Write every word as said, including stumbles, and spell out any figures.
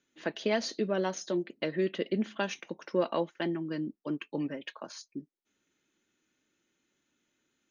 Verkehrsüberlastung, erhöhte Infrastrukturaufwendungen und Umweltkosten.